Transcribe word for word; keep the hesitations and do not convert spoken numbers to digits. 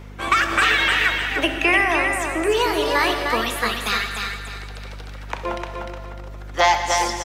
The girls really like boys like that. That's